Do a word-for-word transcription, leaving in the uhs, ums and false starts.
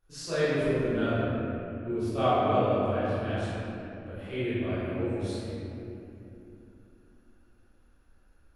The slave was with another, who was thought well of by his master, but hated by the overseer.